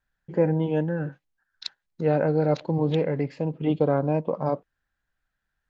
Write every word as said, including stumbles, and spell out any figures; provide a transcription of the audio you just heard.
करनी है ना यार। अगर आपको मुझे एडिक्शन फ्री कराना है तो आप